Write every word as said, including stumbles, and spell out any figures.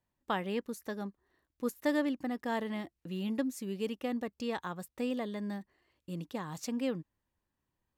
പഴയ പുസ്തകം പുസ്തക വിൽപ്പനക്കാരന് വീണ്ടും സ്വീകരിക്കാൻ പറ്റിയ അവസ്ഥയിലല്ലെന്ന് എനിക്ക് ആശങ്കയുണ്ട്.